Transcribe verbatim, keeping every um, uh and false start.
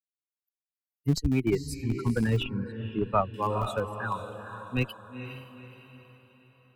Intermediates and combinations of the above are also found, making